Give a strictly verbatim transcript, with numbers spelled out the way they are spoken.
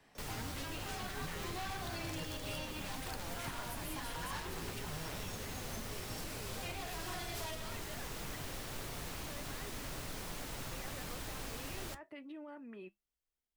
De um amigo.